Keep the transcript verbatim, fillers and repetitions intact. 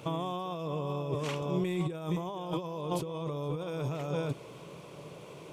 میگم آقا تو رو به